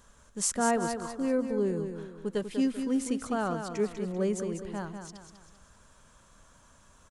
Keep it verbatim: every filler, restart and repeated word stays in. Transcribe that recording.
The sky was clear blue, with a few fleecy clouds drifting lazily past.